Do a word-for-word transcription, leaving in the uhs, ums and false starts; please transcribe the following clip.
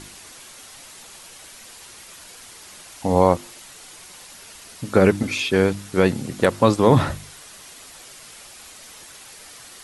Oha, garipmiş ya. Ben yapmazdım ama.